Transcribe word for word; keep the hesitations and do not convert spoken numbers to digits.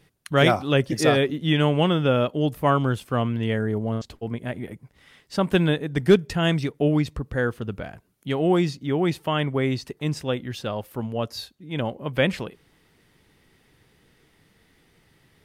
right? Yeah, like, exactly. uh, you know, one of the old farmers from the area once told me I, I, something, uh, the good times, you always prepare for the bad. You always, you always find ways to insulate yourself from what's, you know, eventually